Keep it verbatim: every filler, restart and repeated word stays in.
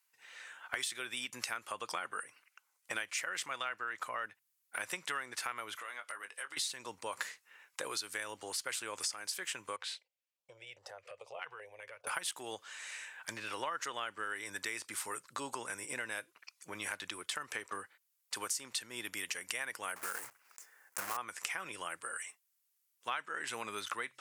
I used to go to the Eatontown Public Library, and I cherished my library card. I think during the time I was growing up, I read every single book that was available, especially all the science fiction books, in the Eatontown Public Library. When I got to high school, I needed a larger library in the days before Google and the internet, when you had to do a term paper to what seemed to me to be a gigantic library, the Monmouth County Library. Libraries are one of those great